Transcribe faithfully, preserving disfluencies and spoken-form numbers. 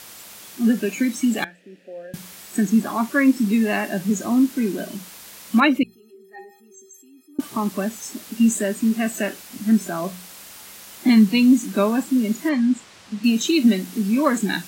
the troops he's asking for, since he's offering to do that of his own free will. My thinking is that if he succeeds in the conquest he says he has set himself, and things go as he intends, the achievement is yours, Master.